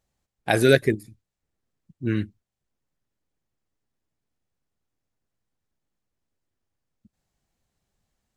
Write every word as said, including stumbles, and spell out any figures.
عايز اقول لك انت. امم.